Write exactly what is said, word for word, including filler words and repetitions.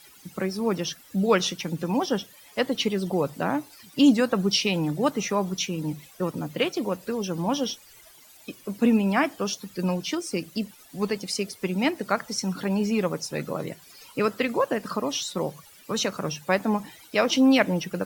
производишь больше, чем ты можешь, это через год, да, и идет обучение, год еще обучения. И вот на третий год ты уже можешь применять то, что ты научился, и вот эти все эксперименты как-то синхронизировать в своей голове. И вот три года – это хороший срок, вообще хороший. Поэтому я очень нервничаю, когда